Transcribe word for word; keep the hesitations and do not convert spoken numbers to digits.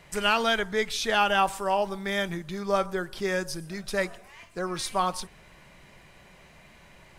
And I let a big shout out for all the men who do love their kids and do take their responsibility.